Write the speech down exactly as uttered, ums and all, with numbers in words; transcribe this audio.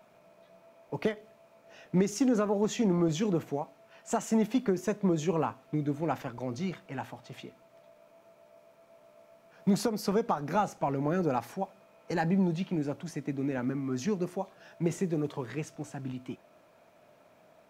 Ok? Mais si nous avons reçu une mesure de foi, ça signifie que cette mesure-là, nous devons la faire grandir et la fortifier. Nous sommes sauvés par grâce, par le moyen de la foi. Et la Bible nous dit qu'il nous a tous été donné la même mesure de foi, mais c'est de notre responsabilité.